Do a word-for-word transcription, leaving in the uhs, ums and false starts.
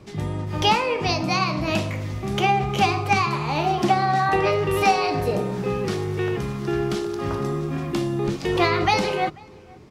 Quero vender, quero cantar, ainda vinte e sete.